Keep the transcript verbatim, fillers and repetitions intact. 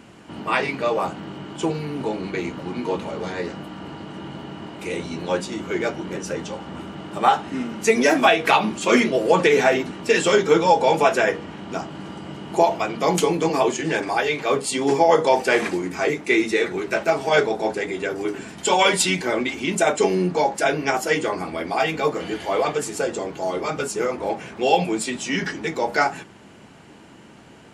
馬英九話中共未管過台灣嘅人，其實言外之意佢而家管緊西藏，係嘛？嗯、正因為咁，所以我哋係即係，所以佢嗰個講法就係、是、嗱，國民黨總統候選人馬英九召開國際媒體記者會，特登開一個國際記者會，再次強烈譴責中國鎮壓西藏行為。馬英九強調台灣不是西藏，台灣不是香港，我們是主權的國家。